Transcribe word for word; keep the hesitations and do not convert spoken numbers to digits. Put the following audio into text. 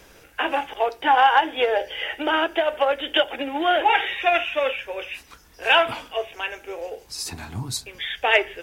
Aber Frau Thalie, Martha wollte doch nur... Husch, husch, husch, husch. Raus aus meinem Büro. Was ist denn da los? Im Speise